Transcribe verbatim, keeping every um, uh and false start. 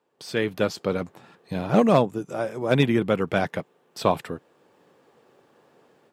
saved us, but um, yeah, I don't know. I, I need to get a better backup software.